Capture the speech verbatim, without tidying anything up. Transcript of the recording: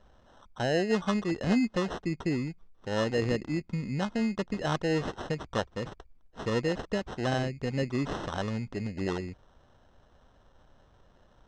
All were hungry and thirsty too, for they had eaten nothing but the apples since breakfast, so their steps lagged and they grew silent and weary.